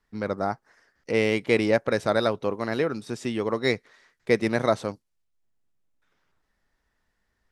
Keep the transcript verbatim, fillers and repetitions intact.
en verdad eh, quería expresar el autor con el libro. Entonces sí, yo creo que, que tienes razón.